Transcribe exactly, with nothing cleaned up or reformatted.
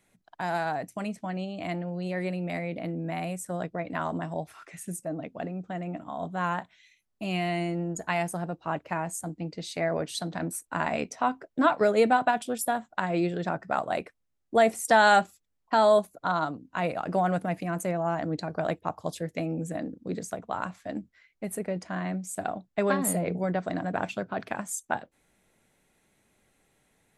uh twenty twenty, and we are getting married in May. So like right now my whole focus has been like wedding planning and all of that. And I also have a podcast, Something to Share, which sometimes I talk not really about bachelor stuff. I usually talk about like life stuff, health. Um, I go on with my fiance a lot and we talk about like pop culture things and we just like laugh and it's a good time. So I wouldn't Fun. say we're definitely not a bachelor podcast, but